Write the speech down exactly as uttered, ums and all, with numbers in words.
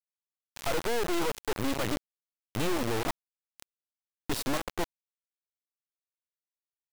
भर्गो देवस्य धीमहि धियो यो नः।